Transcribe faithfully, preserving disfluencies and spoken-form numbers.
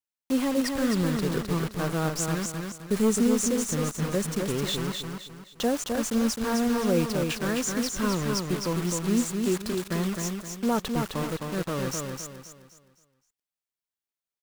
He had experimented upon clever upsets with his new system of investigation, just as an aspiring orator tries his powers before his least gifted friends, not before the cleverest.